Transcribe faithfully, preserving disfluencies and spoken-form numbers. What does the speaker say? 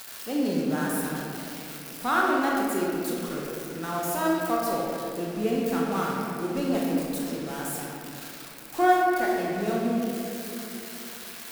Enye baasa. Paano na tete kutukro na osan koto ebien ka ho a ebenya kutukro baasa. Kor ka ebien ho